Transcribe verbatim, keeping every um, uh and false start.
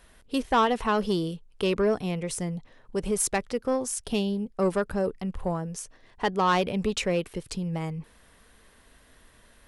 He thought of how he, Gabriel Anderson, with his spectacles, cane, overcoat, and poems, had lied and betrayed fifteen men.